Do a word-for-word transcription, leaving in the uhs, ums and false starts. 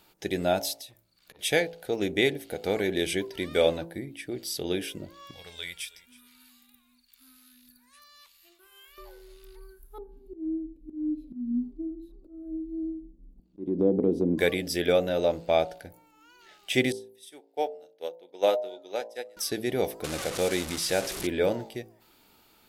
тринадцати качает колыбель, в которой лежит ребенок, и чуть слышно мурлычет. Перед образом горит зеленая лампадка. Через всю комнату от угла до угла тянется веревка, на которой висят пеленки